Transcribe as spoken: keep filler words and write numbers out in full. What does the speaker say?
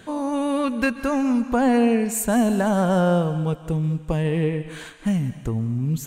खुद तुम पर सलाम तुम पर है तुम